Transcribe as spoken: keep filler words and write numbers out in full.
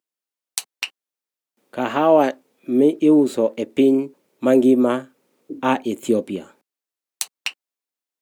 Kahawa mi iuso e piny mangima aa Ethiopia